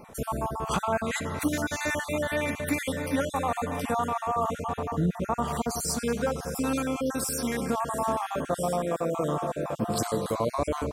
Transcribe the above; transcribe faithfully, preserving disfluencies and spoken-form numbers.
हसरत सिदारा जगा